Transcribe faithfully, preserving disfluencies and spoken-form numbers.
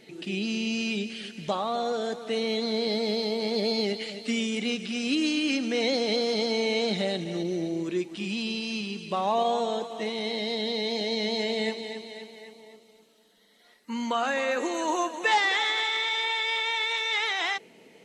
की बातें तिरगी में है नूर की बातें। मैं हूँ